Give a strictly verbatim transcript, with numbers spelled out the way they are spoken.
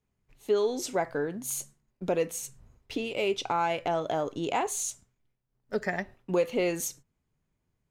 Phil's Records, but it's P H I L L E S. Okay. With his